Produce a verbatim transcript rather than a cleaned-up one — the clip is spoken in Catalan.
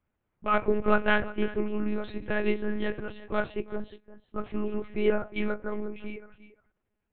Va completar títols universitaris en lletres clàssiques, la filosofia i la teologia.